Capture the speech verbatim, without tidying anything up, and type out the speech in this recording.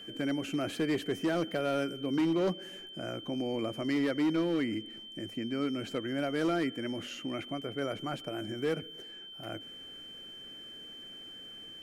Tenemos una serie especial cada domingo, uh, como la familia vino y encendió nuestra primera vela y tenemos unas cuantas velas más para encender. Uh,